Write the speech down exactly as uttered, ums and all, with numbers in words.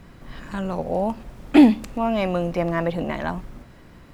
ฮัลโหล ว่าไงมึงเตรียมงานไปถึงไหนแล้ว